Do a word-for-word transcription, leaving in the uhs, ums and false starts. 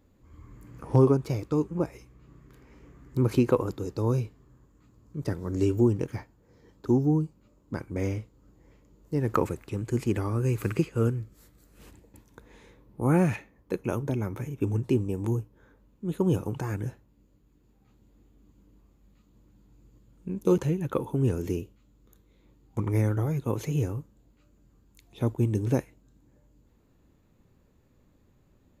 Hồi còn trẻ tôi cũng vậy. Nhưng mà khi cậu ở tuổi tôi, chẳng còn gì vui nữa cả. Thú vui, bạn bè. Nên là cậu phải kiếm thứ gì đó gây phấn khích hơn. Wow, tức là ông ta làm vậy vì muốn tìm niềm vui. Mình không hiểu ông ta nữa. Tôi thấy là cậu không hiểu gì. Một ngày nào đó thì cậu sẽ hiểu. Sao Quyên đứng dậy.